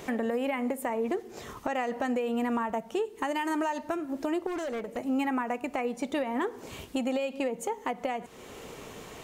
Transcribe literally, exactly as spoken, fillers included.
ഉണ്ടല്ലോ ഈ രണ്ട് സൈഡും ഒരല്പം ദേ ഇങ്ങനെ മടക്കി, അതിനാണ് നമ്മൾ അല്പം തുണി കൂടുതലെടുത്ത് ഇങ്ങനെ മടക്കി തയ്ച്ചിട്ട് വേണം ഇതിലേക്ക് വെച്ച് അറ്റാച്ച്